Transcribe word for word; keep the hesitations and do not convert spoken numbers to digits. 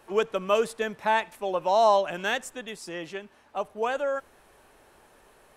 with the most impactful of all, and that's the decision of whether